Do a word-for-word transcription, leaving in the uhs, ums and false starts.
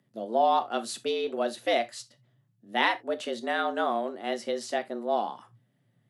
The law of speed was fixed, that which is now known as his second law.